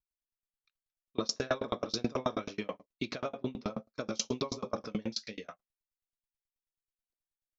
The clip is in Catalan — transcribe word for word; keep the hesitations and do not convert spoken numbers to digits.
L'estel representa la regió i cada punta cadascun dels departaments que hi ha.